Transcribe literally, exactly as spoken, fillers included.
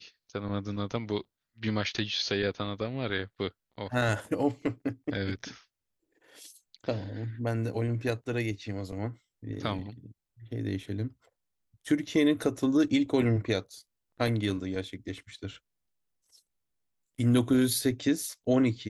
Tanımadığın adam bu, bir maçta yüz sayı atan adam var ya, bu. O. Ha, o. Evet. Tamam. Ben de olimpiyatlara geçeyim o zaman. Bir Tamam. şey değişelim. Türkiye'nin katıldığı ilk olimpiyat hangi yılda gerçekleşmiştir? bin dokuz yüz sekiz, on iki,